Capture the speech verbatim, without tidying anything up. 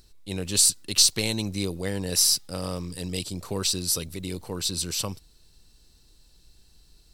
you know, just expanding the awareness um, and making courses like video courses or something